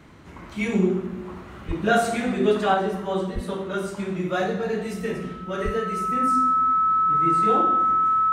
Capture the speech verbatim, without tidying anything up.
Q plus Q because charge is positive, so plus Q divided by the distance. What is the distance? It is your